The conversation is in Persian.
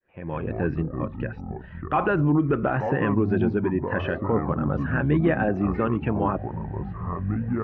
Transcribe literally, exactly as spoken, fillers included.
حمایت از این پادکست. قبل از ورود به بحث امروز اجازه بدید تشکر کنم از همه عزیزانی که محب